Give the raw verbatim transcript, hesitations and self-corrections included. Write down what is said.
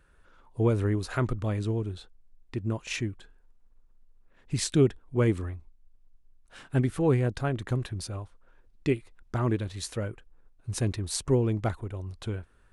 or whether he was hampered by his orders, did not shoot. He stood wavering, and before he had time to come to himself, Dick bounded at his throat and sent him sprawling backward on the turf.